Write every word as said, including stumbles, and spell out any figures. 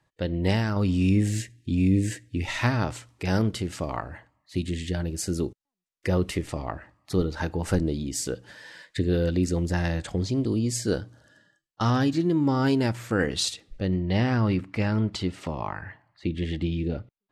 But now you've, you've, you have gone too far. 所以就是这样的一个词组 go too far, 做得太过分的意思。这个例子我们再重新读一次。I didn't mind at first, but now you've gone too far. 所以这是第一个。